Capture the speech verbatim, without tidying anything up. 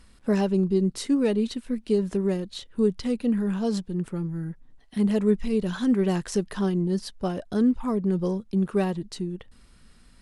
for having been too ready to forgive the wretch who had taken her husband from her, and had repaid a hundred acts of kindness by unpardonable ingratitude.